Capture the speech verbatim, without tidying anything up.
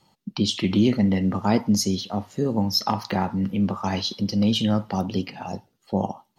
Die Studierenden bereiten sich auf Führungsaufgaben im Bereich International Public Health vor.